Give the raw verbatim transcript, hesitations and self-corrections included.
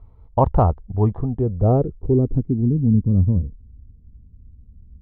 অর্থাৎ বৈকুণ্ঠের দ্বার খোলা থাকে বলে মনে করা হয়।